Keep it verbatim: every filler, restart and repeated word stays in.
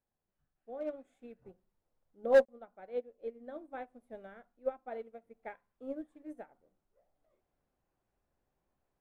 ponha um chip novo no aparelho, ele não vai funcionar e o aparelho vai ficar inutilizável.